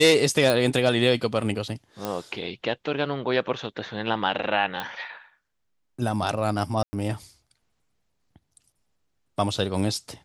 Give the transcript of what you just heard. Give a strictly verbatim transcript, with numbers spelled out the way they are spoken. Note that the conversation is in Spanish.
Eh, Este entre Galileo y Copérnico, sí. Ok, ¿qué actor ganó un Goya por su actuación en La Marrana? La marrana, madre mía. Vamos a ir con este.